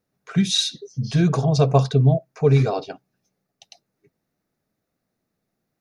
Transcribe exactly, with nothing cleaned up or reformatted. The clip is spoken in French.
plus deux grands appartements pour les gardiens.